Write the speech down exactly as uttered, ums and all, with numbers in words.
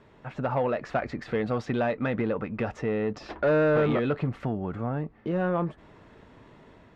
After the whole X Factor experience, obviously like maybe a little bit gutted, um, but you're looking forward, right? Yeah, I'm.